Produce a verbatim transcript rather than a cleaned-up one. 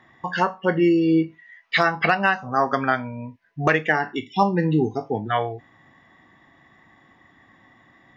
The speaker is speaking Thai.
ครับพอดีทางพนักงานของเรากำลังบริการอีกห้องหนึ่งอยู่ครับผมเรา